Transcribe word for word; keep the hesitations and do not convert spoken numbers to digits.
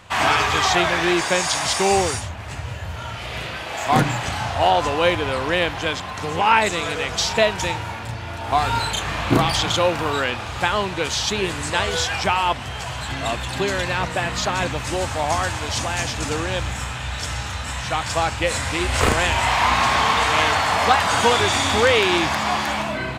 Just seen the defense and scores. Harden all the way to the rim, just gliding and extending. Harden crosses over and found a seam. Nice job of clearing out that side of the floor for Harden to slash to the rim. Shot clock getting deep. Durant. And flat-footed three.